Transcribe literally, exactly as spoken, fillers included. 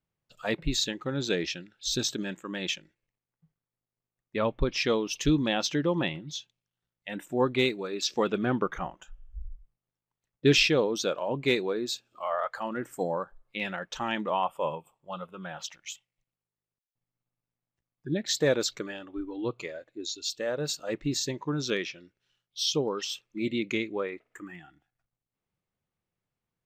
I P synchronization system information. The output shows two master domains and four gateways for the member count. This shows that all gateways are accounted for and are timed off of one of the masters. The next status command we will look at is the status I P synchronization source media gateway command.